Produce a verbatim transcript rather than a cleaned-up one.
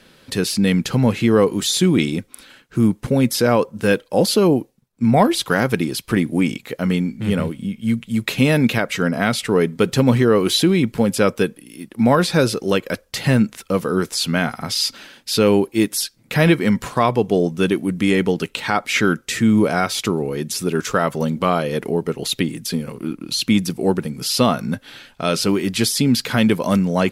scientist named Tomohiro Usui, who points out that also Mars gravity is pretty weak. I mean, mm-hmm. you know, you, you can capture an asteroid, but Tomohiro Usui points out that Mars has like a tenth of Earth's mass. So it's kind of improbable that it would be able to capture two asteroids that are traveling by at orbital speeds, you know, speeds of orbiting the sun. Uh, so it just seems kind of unlikely